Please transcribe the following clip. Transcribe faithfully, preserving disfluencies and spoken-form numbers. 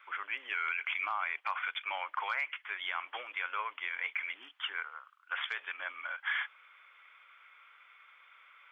Aujourd'hui, euh, le climat est parfaitement correct, il y a un bon dialogue écuménique, euh, la Suède est même... Euh,